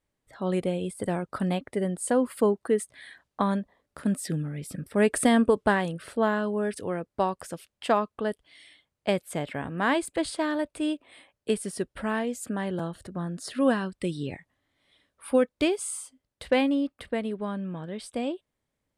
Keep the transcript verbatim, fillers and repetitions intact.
holidays that are connected and so focused on consumerism. For example, buying flowers or a box of chocolate, et cetera. My specialty is to surprise my loved ones throughout the year. For this twenty twenty-one Mother's Day,